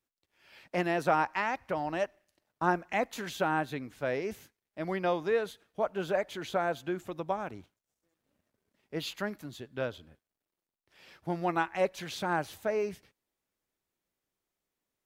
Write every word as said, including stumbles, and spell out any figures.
And as I act on it, I'm exercising faith. And we know this, what does exercise do for the body? It strengthens it, doesn't it? When, when I exercise faith,